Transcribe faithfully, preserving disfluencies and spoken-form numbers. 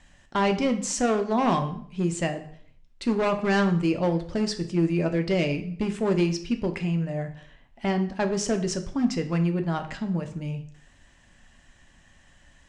"I did so long," he said, "to walk round the old place with you the other day, before these people came there, and I was so disappointed when you would not come with me."